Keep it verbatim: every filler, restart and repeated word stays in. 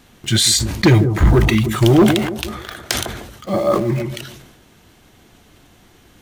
which is still pretty cool. Um,